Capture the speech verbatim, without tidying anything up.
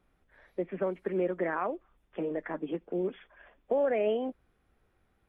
Decisão de primeiro grau, que ainda cabe recurso, porém,